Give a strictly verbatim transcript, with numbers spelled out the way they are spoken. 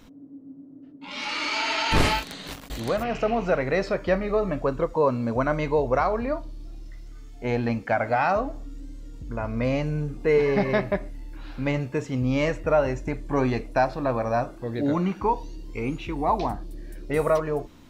Y bueno, ya estamos de regreso aquí, amigos. Me encuentro con mi buen amigo Braulio, el encargado, la mente, mente siniestra de este proyectazo, la verdad, Poquito. único en Chihuahua. Oye, Braulio,